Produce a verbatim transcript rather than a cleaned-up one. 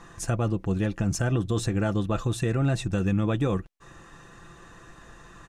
Sábado podría alcanzar los doce grados bajo cero en la ciudad de Nueva York.